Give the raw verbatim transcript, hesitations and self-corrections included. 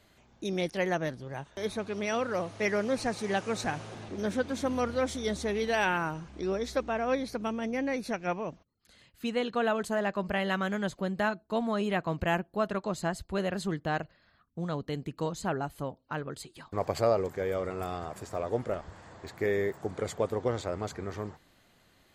y me trae la verdura. Eso que me ahorro, pero no es así la cosa. Nosotros somos dos y enseguida digo esto para hoy, esto para mañana y se acabó. Fidel, con la bolsa de la compra en la mano, nos cuenta cómo ir a comprar cuatro cosas puede resultar un auténtico sablazo al bolsillo. Una pasada lo que hay ahora en la cesta de la compra. Es que compras cuatro cosas, además que no son